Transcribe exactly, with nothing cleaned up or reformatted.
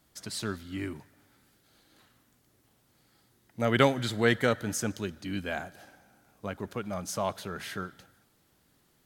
to serve you. Now, we don't just wake up and simply do that, like we're putting on socks or a shirt.